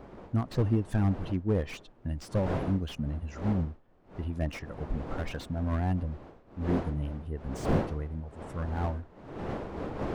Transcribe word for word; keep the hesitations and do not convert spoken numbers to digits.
Not till he had found what he wished and installed the Englishman in his room did he venture to open the precious memorandum and read the name he had been speculating over for an hour.